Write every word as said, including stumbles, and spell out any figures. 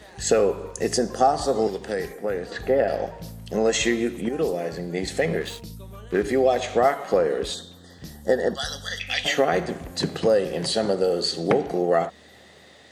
So it's impossible to play, play a scale unless you're u- utilizing these fingers. But if you watch rock players, and, and by the way, I tried to, to play in some of those local rock,